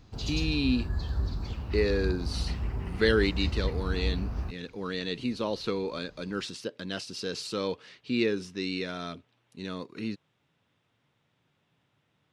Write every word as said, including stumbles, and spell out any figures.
he is very detail oriented. oriented. He's also a, a nurse anesthetist, so he is the, uh, you know, he's